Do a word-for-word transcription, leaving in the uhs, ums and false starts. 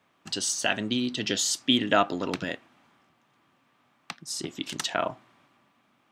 to seventy to just speed it up a little bit. Let's see if you can tell.